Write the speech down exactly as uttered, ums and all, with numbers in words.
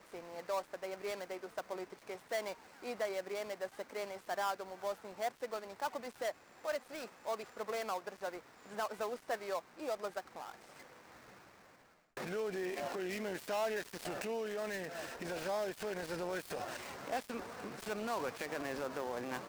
Nije dosta, da je vrijeme da idu sa političke scene i da je vrijeme da se krene sa radom u Bosni i Hercegovini kako bi se, pored svih ovih problema u državi, zaustavio i odlazak mladih. Ljudi koji imaju savjesti su tu i oni izražavaju svoje nezadovoljstvo. Ja sam za mnogo čega nezadovoljna.